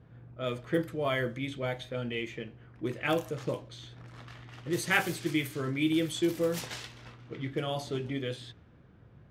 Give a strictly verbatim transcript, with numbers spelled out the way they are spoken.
of crimped wire beeswax foundation without the hooks. And this happens to be for a medium super, but you can also do this